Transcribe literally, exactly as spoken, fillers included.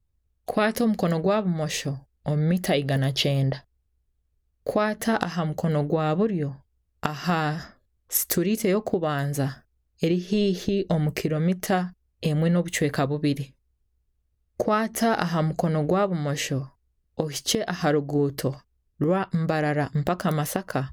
Kwata omukono gwa bumosho omu mita igana kyenda. Kwata aha mukono gwa buryo aha siturite y'okubanza eri hihi omu kilomita emwe n'obucweka bubiri. Kwata aha mukono gwa bumosho ohikye aha ruguuto rwa Mbarara mpaka Masaka